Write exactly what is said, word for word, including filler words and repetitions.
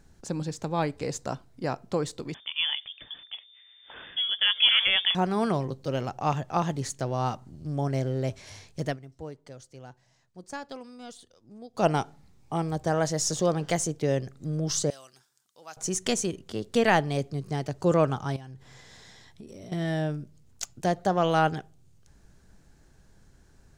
semmoisista vaikeista ja toistuvista. Hän on ollut todella ahdistavaa monelle ja tämmöinen poikkeustila. Mutta sä oot ollut myös mukana, Anna, tällaisessa Suomen käsityön museon. Ovat siis kesi- keränneet nyt näitä korona-ajan, öö, tai tavallaan